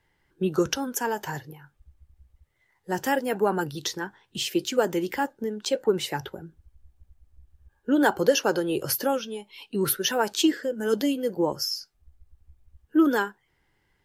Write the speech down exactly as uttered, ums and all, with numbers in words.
Migocząca latarnia. Latarnia była magiczna i świeciła delikatnym, ciepłym światłem. Luna podeszła do niej ostrożnie i usłyszała cichy, melodyjny głos. Luna,